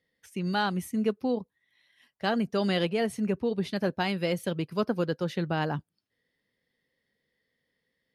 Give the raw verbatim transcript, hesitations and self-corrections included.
מקסימה מסינגפור. קרני תומר הגיעה לסינגפור בשנת אלפיים ועשר בעקבות עבודתו של בעלה.